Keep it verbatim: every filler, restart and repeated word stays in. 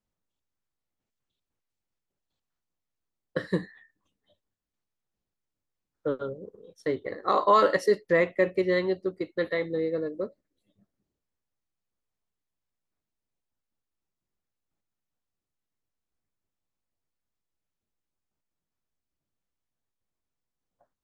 हाँ, सही कह रहे हैं। और, और ऐसे ट्रैक करके जाएंगे तो कितना टाइम लगेगा लगभग?